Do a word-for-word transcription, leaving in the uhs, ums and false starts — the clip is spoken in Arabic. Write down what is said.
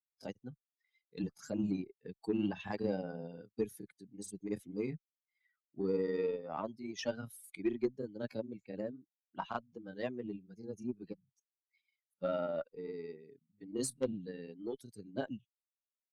بتاعتنا اللي تخلّي كل حاجة perfect بنسبة مية في المية، وعندي شغف كبير جدًا إن أنا أكمّل كلام لحد ما نعمل المدينة دي بجد. ف آآ بالنسبة لنقطة النقل